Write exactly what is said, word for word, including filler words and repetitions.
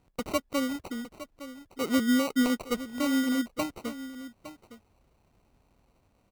except for looking, that would not make the thing any better.